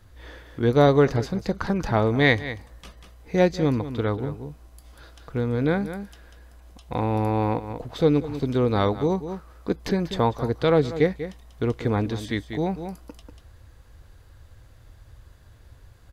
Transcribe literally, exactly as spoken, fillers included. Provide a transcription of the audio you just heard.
외곽을 다 선택한 다음에 해야지만 먹더라고. 그러면은 어, 곡선은 곡선대로 나오고 끝은 정확하게 떨어지게 이렇게 만들 수 있고,